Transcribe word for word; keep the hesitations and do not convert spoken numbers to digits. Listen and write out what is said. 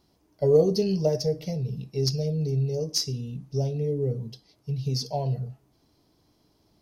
A road in Letterkenny is named Neil T. Blaney Road in his honour.